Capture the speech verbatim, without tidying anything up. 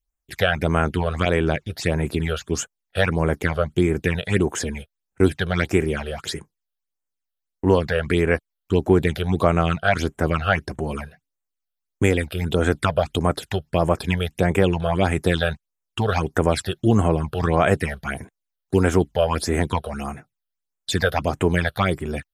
kääntämään tuon välillä itseänikin joskus hermoille käyvän piirteen edukseni ryhtymällä kirjailijaksi. Luonteenpiirre tuo kuitenkin mukanaan ärsyttävän haittapuolen. Mielenkiintoiset tapahtumat tuppaavat nimittäin kellumaan vähitellen turhauttavasti unholan puroa eteenpäin, kun ne suppaavat siihen kokonaan. Sitä tapahtuu meille kaikille,